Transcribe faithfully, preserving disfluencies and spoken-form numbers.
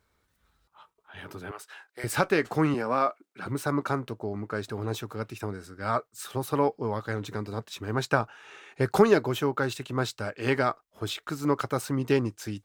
ありがとうございます。えーさて今夜はラムサム監督をお迎えしてお話を伺ってきたのですが、そろそろお別れの時間となってしまいました。えー今夜ご紹介してきました映画星屑の片隅でについ